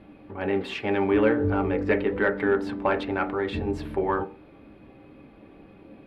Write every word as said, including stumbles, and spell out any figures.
My name is Shannon Wheeler. I'm Executive Director of Supply Chain Operations for